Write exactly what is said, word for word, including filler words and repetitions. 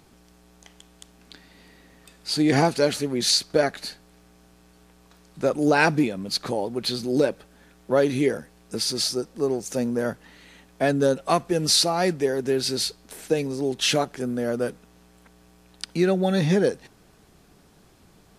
So you have to actually respect that labium, it's called, which is lip, right here. This is the little thing there. And then up inside there, there's this thing, this little chuck in there that you don't want to hit it.